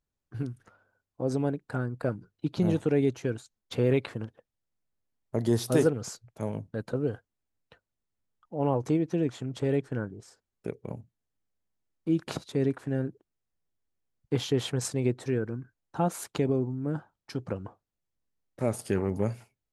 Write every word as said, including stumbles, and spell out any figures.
O zaman kankam ikinci Heh. tura geçiyoruz. Çeyrek final. Ha, Hazır geçtik. mısın? Tamam. E tabii. on altıyı bitirdik. Şimdi çeyrek finaldeyiz. Tamam. İlk çeyrek final eşleşmesini getiriyorum. Tas kebabı mı, çupra mı? Tas kebabı.